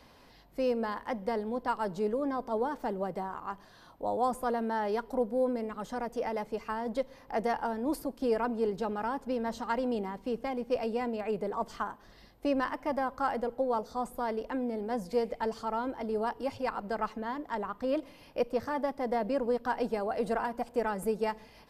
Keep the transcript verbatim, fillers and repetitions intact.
فيما أدى المتعجلون طواف الوداع. وواصل ما يقرب من عشرة آلاف حاج أداء نسك رمي الجمرات بمشعر منى في ثالث أيام عيد الأضحى، فيما أكد قائد القوى الخاصة لأمن المسجد الحرام اللواء يحيى عبد الرحمن العقيل اتخاذ تدابير وقائية وإجراءات احترازية